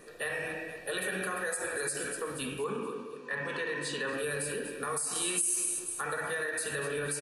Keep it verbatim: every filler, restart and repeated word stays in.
An elephant calf has been rescued from Jigbol, admitted in C W R C. Now she is under care at C W R C.